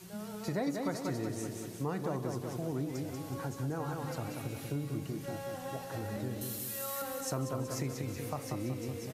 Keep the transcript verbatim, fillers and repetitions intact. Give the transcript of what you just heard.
Today's question is, my dog is a poor eater and has no appetite for the food we give him. What can I do? Some dogs seem to be fussy eaters.